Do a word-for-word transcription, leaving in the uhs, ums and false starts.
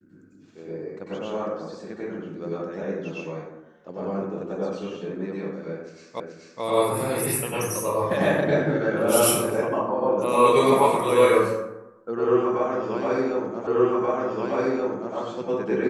في كبشات وستيكر بيبقى بتاعتنا شوية. طبعا انت متابع السوشيال ميديا ف اه مفيش حاجة الصراحة. اه لون البحر اتغير. لون البحر اتغير لون البحر اتغير ونفس خط الرجل